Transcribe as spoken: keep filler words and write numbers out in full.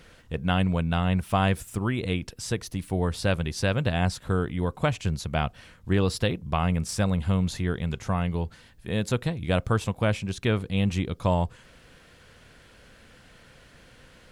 at nine one nine, five three eight, six four seven seven to ask her your questions about real estate, buying and selling homes here in the Triangle. It's okay. You got a personal question, just give Angie a call.